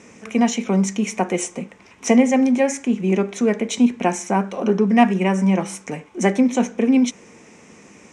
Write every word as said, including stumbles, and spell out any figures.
našich loňských statistik. Ceny zemědělských výrobců jatečných prasat od dubna výrazně rostly, zatímco v prvním